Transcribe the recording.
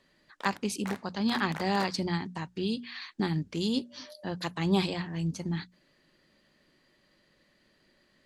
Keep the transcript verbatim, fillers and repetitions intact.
Artis ibu kotanya ada cenah, tapi nanti eh, katanya ya lain cenah